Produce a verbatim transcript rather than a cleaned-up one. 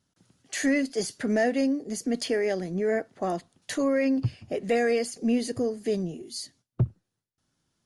Truth is promoting this material in Europe while touring at various musical venues.